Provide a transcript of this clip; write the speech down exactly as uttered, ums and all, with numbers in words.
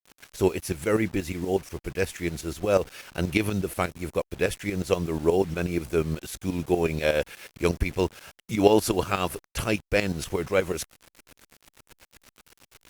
So it's a very busy road for pedestrians as well. And given the fact you've got pedestrians on the road, many of them school-going uh, young people, you also have tight bends where drivers